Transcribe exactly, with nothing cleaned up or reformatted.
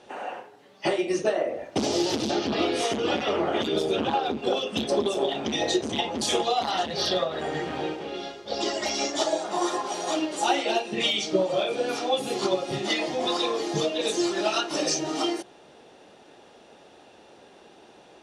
Hate is bad. Ai Enrico, vai ver músico, tem como se o poder respirar.